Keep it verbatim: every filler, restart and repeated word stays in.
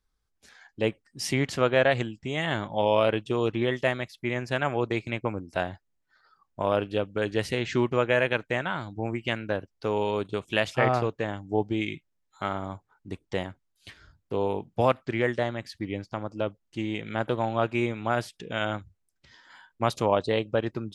Like seats वगैरह हिलती हैं और जो रियल टाइम एक्सपीरियंस है ना वो देखने को मिलता है। और जब जैसे शूट वगैरह करते हैं ना मूवी के अंदर, तो जो फ्लैश लाइट्स हाँ। होते हैं वो भी आ, दिखते हैं। तो बहुत रियल टाइम एक्सपीरियंस था, मतलब कि मैं तो कहूँगा कि मस्ट मस्ट वॉच है। एक बार तुम